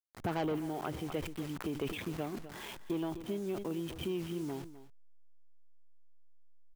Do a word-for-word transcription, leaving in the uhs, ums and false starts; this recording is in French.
Parallèlement à ses activités d'écrivain, il enseigne au lycée Vimont.